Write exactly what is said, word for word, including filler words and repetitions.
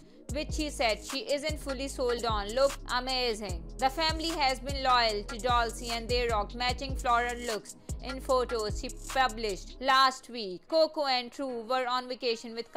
which she said she isn't fully sold on, looked amazing. The family has been loyal to Dolce and they rocked matching floral looks in photos she published last week. Coco and True were on vacation with